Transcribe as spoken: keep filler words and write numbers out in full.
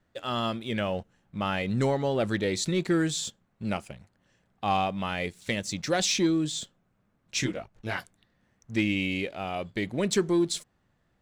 Um, you know, my normal everyday sneakers, nothing. Uh, my fancy dress shoes, chewed up. Yeah. The uh, big winter boots,